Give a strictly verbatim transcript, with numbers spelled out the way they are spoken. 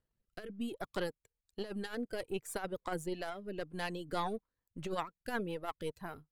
عربی اقرت لبنان کا ایک سابقہ ضلع و لبنانی گاؤں جو عکہ میں واقع تھا۔